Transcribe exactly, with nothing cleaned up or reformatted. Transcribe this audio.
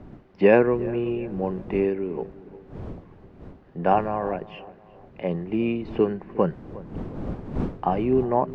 Jeremy Monteiro, Danaraj, and Lee Shu Fen. Are you not